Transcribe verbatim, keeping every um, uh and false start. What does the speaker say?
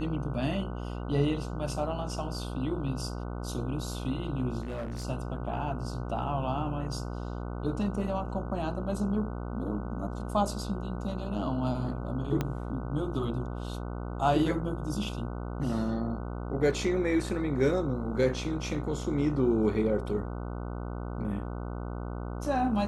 muito bem, e aí eles começaram a lançar uns filmes sobre os filhos da, dos sete pecados e tal lá, mas eu tentei dar uma acompanhada, mas é meio, meio não é fácil assim de entender não, é, é meio, meio doido. Aí eu meio que desisti. Ah, o gatinho meio, se não me engano, o gatinho tinha consumido o Rei Arthur, né? É, mas